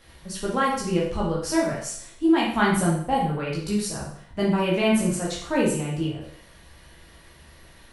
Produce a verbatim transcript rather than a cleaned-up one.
would like to be of public service, he might find some better way to do so than by advancing such crazy ideas.